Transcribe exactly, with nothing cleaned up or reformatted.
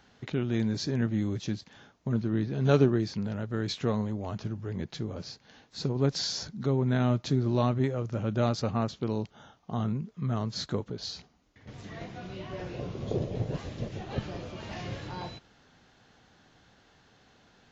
particularly in this interview, which is one of the reason, another reason that I very strongly wanted to bring it to us. So let's go now to the lobby of the Hadassah Hospital on Mount Scopus.